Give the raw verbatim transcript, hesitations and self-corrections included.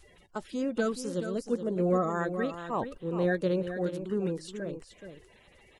A few doses of liquid manure are a great help when they are getting towards blooming strength.